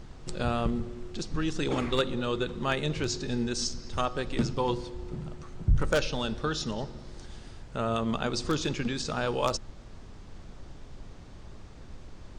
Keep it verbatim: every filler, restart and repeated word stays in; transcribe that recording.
Um, just briefly, I wanted to let you know that my interest in this topic is both professional and personal. Um, I was first introduced to ayahuasca